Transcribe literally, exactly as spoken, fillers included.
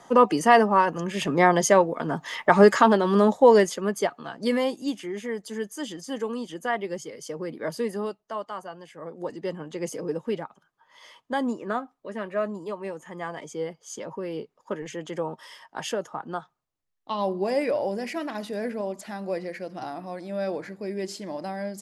出到比赛的话，能是什么样的效果呢？然后就看看能不能获个什么奖啊？因为一直是就是自始至终一直在这个协协会里边，所以最后到大三的时候，我就变成这个协会的会长了。那你呢？我想知道你有没有参加哪些协会或者是这种啊社团呢？啊，我也有。我在上大学的时候参加过一些社团，然后因为我是会乐器嘛，我当时